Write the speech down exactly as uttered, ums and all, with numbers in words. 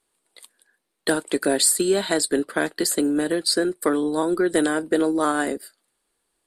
Doctor Garcia has been practicing medicine for longer than I've been alive.